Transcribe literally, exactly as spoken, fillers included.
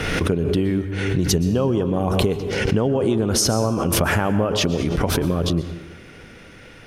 you're going to do. You need to know your market, know what you're going to sell them and for how much and what your profit margin is.